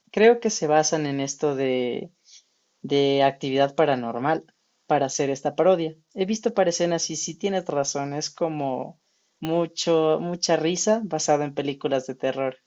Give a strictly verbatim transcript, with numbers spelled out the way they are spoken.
Creo que se basan en esto de, de actividad paranormal para hacer esta parodia. He visto par escenas y sí tienes razón, es como mucho, mucha risa basado en películas de terror.